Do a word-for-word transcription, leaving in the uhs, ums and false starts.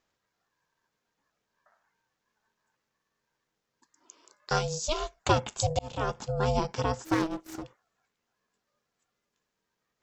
А я как тебе рад, моя красавица!